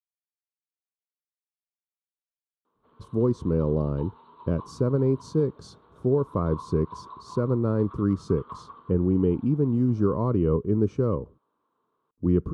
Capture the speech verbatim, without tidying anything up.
Voicemail line at seven eight six, four five six, seven nine three six, and we may even use your audio in the show. We appreciate